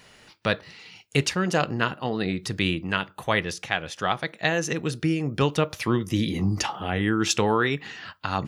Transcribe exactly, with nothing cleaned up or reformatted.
But it turns out not only to be not quite as catastrophic as it was being built up through the entire story, um,